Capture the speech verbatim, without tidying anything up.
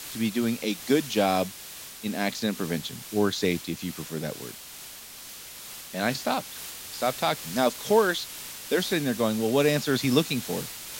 to be doing a good job in accident prevention, or safety if you prefer that word. And I stopped. Stopped talking. Now, of course, they're sitting there going, well, what answer is he looking for?